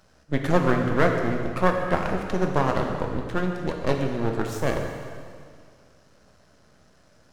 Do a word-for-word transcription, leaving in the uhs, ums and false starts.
Recovering directly, the cart dived to the bottom, but returning to the edge of the river said,